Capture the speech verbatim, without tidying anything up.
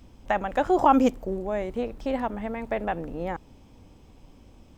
แต่มันก็คือความผิดกูเว้ยที่ที่ทำให้แม่งเป็นแบบนี้อ่ะ